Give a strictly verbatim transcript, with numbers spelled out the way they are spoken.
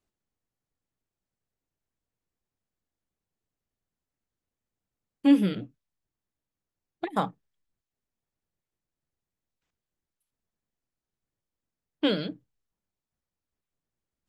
Uhum. Aham. Hum.